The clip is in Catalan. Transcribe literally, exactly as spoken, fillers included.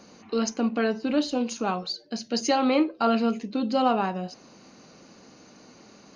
Les temperatures són suaus, especialment a les altituds elevades.